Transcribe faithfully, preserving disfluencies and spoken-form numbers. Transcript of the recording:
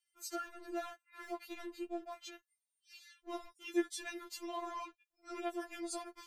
Let's dive into that. I hope you and people watch it. Well, either today or tomorrow, whenever Amazon